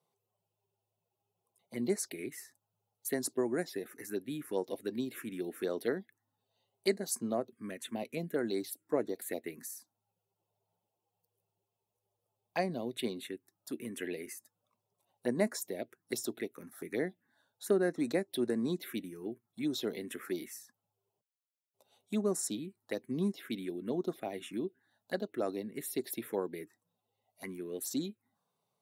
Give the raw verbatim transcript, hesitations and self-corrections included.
In this case, since progressive is the default of the Neat Video filter, it does not match my interlaced project settings. I now change it to interlaced. The next step is to click Configure so that we get to the Neat Video user interface. You will see that Neat Video notifies you that the plugin is sixty-four bit, and you will see